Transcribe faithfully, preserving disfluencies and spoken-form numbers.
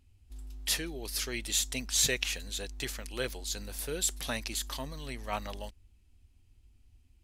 two or three distinct sections at different levels, and the first plank is commonly run along